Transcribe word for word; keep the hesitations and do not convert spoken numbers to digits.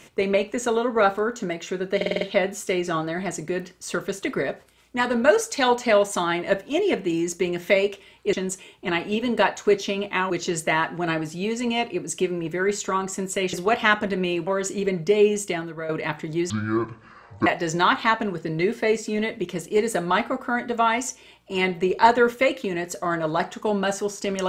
They make this a little rougher to make sure that the head stays on there, has a good surface to grip. Now the most telltale sign of any of these being a fake is, and I even got twitching out, which is that when I was using it, it was giving me very strong sensations. What happened to me was even days down the road after using it. That does not happen with the NuFace unit because it is a microcurrent device, and the other fake units are an electrical muscle stimulation.